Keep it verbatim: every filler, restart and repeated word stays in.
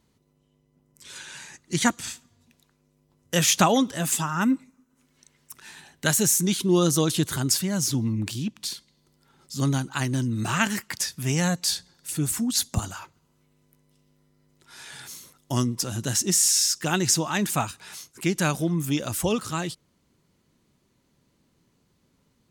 Ich habe erstaunt erfahren, dass es nicht nur solche Transfersummen gibt, sondern einen Marktwert für Fußballer. Und das ist gar nicht so einfach. Es geht darum, wie erfolgreich